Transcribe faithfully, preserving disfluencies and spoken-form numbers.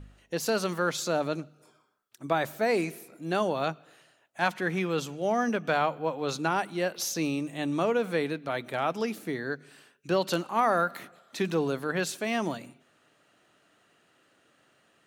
It says in verse seven, by faith, Noah, after he was warned about what was not yet seen and motivated by godly fear, built an ark to deliver his family.